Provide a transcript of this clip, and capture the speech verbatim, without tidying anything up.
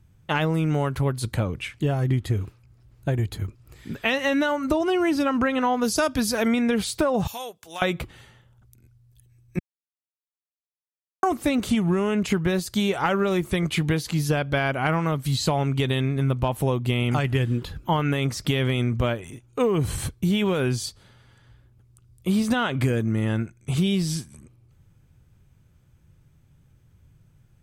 I lean more towards the coach. Yeah, I do too. I do too. And, and the, the only reason I'm bringing all this up is, I mean, there's still hope. Like, I don't think he ruined Trubisky. I really think Trubisky's that bad. I don't know if you saw him get in in the Buffalo game. I didn't. On Thanksgiving, but oof, he was... He's not good, man. He's...